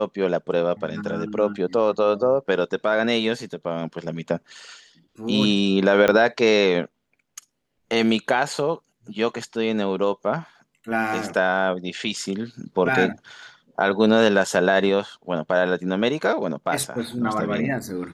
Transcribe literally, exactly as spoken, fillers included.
propio, la prueba para entrar de Ah, propio, todo, todo, ya. todo, pero te pagan ellos y te pagan pues la mitad. Uy, Y la verdad que en mi caso, yo que estoy en Europa, claro, está difícil porque claro. algunos de los salarios, bueno, para Latinoamérica, bueno, Es pasa, pues ¿no? una Está bien. barbaridad, seguro.